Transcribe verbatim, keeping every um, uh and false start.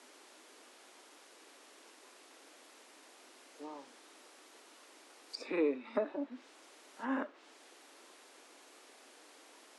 Wow. Sí.